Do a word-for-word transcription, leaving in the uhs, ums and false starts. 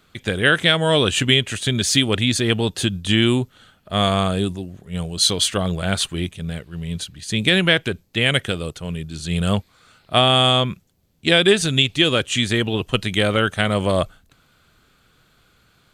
That Eric Almirola, it should be interesting to see what he's able to do. Uh, you know, was so strong last week, and that remains to be seen. Getting back to Danica, though, Tony DeZeno, um, yeah, it is a neat deal that she's able to put together kind of a